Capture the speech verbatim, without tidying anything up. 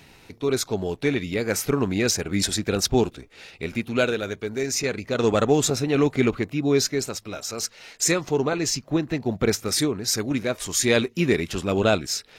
sectores como hotelería, gastronomía, servicios y transporte. El titular de la dependencia, Ricardo Barbosa, señaló que el objetivo es que estas plazas sean formales y cuenten con prestaciones, seguridad social y derechos laborales.